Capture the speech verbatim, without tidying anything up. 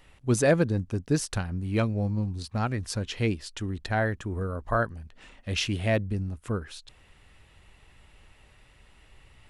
It was evident that this time the young woman was not in such haste to retire to her apartment as she had been the first.